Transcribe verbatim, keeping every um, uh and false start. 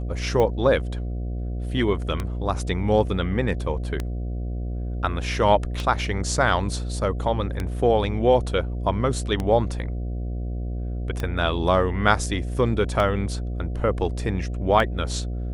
are short-lived, few of them lasting more than a minute or two, and the sharp clashing sounds so common in falling water are mostly wanting. But in their low, massy thundertones and purple-tinged whiteness,